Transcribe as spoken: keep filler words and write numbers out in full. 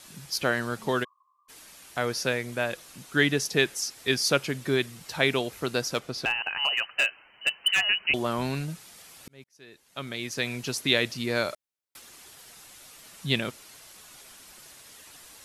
starting recording, I was saying that Greatest Hits is such a good title for this episode alone makes it amazing. Just the idea, you know,